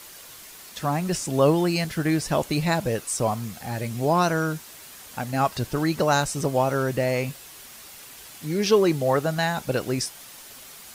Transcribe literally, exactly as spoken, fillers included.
trying to slowly introduce healthy habits. So I'm adding water. I'm now up to three glasses of water a day. Usually more than that, but at least